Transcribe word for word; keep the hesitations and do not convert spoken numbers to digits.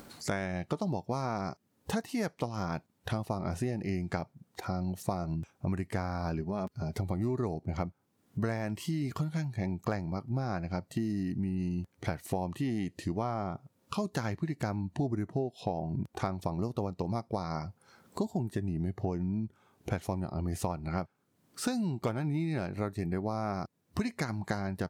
แต่ก็ต้องบอกว่าถ้าเทียบตลาดทางฝั่งอาเซียนเองกับทางฝั่งอเมริกาหรือว่าทางฝั่งยุโรปนะครับแบรนด์ที่ค่อนข้างแข็งแกร่งมากๆนะครับที่มีแพลตฟอร์มที่ถือว่าเข้าใจพฤติกรรมผู้บริโภคของทางฝั่งโลกตะวันตกมากกว่าก็คงจะหนีไม่พ้นแพลตฟอร์มอย่าง Amazon นะครับซึ่งก่อนหน้านี้เนี่ยเราเห็นได้ว่าพฤติกรรมการจับ